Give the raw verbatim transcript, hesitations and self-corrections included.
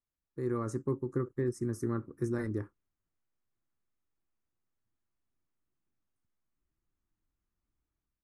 pero hace poco creo que, si no estoy mal, es la India.